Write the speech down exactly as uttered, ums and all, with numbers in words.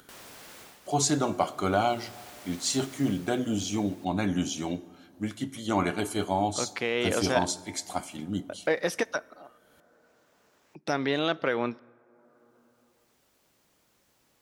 Procédant par collage, il circule d'allusion en allusion, multipliant les références, okay, références o sea, extrafilmiques. Es que ta también la pregunta